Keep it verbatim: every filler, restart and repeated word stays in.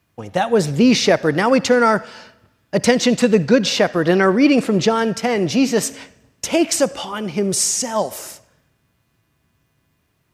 That was the shepherd. Now we turn our attention to the good shepherd. In our reading from John ten, Jesus takes upon himself